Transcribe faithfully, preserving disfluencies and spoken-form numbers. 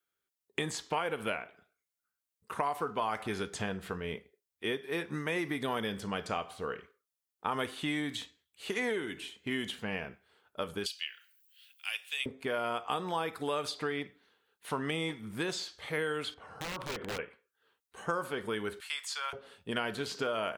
In spite of that, Crawford Bach is a ten for me. It it may be going into my top three. I'm a huge, huge, huge fan of this beer. I think, uh, unlike Love Street, for me, this pairs perfectly, perfectly with pizza. You know, I just, uh,